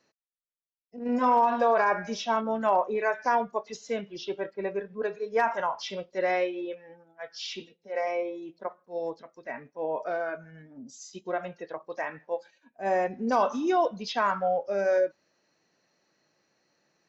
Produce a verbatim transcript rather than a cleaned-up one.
No, allora diciamo no, in realtà è un po' più semplice perché le verdure grigliate no, ci metterei, mm, ci metterei troppo, troppo tempo, ehm, sicuramente troppo tempo. Eh, no, io diciamo, eh,